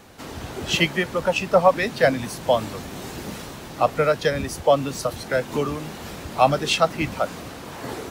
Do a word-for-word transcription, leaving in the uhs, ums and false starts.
শীঘ্রই প্রকাশিত হবে চ্যানেল স্পন্দন। আপনারা চ্যানেল স্পন্দন সাবস্ক্রাইব করুন, আমাদের সাথেই থাকুন।